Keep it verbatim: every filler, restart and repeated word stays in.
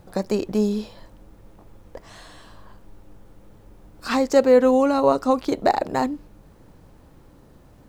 ปกติดีใครจะไปรู้แล้วว่าเขาคิดแบบนั้น